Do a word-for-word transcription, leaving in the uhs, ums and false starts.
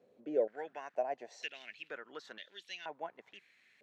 be a robot that I just sit on and he better listen to everything I want. If he